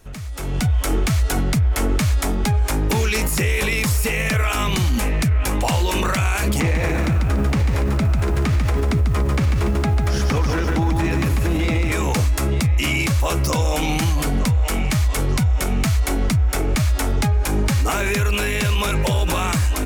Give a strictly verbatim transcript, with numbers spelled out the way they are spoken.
Улетели в сером полумраке. Что же будет с нею и потом? Наверное, мы оба